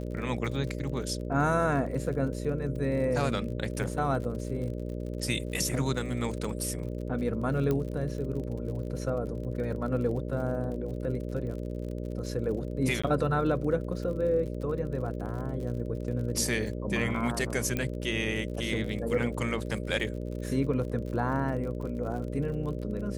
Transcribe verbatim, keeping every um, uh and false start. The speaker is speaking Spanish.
pero no me acuerdo de qué grupo es. Ah, esa canción es de Sabaton, ahí está. De Sabaton, sí. Sí, ese grupo también me gusta muchísimo. A mi hermano le gusta ese grupo, le gusta Sabaton, porque a mi hermano le gusta le gusta la historia. Entonces le gusta. Y sí. Sabaton habla puras cosas de historias, de batallas, de cuestiones de. Sí, tienen muchas canciones que, que vinculan con los templarios. Sí, con los templarios, con los, tienen un montón de canciones